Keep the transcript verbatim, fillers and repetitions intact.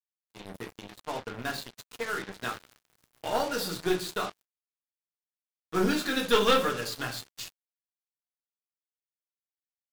and fifteen. It's called the message carriers. Now, all this is good stuff. But who's going to deliver this message?